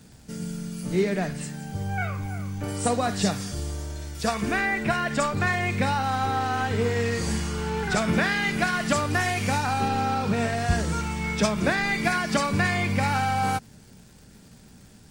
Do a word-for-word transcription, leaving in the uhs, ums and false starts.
You hear that? So watch out. Jamaica, Jamaica, yeah. Jamaica, Jamaica, well. Jamaica, Jamaica.